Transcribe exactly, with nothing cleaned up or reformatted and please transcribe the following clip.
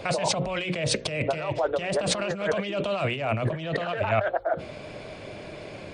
¿Has eso, Poli? Que, que, que, no, no, que a estas horas no he comido todavía, no he comido todavía.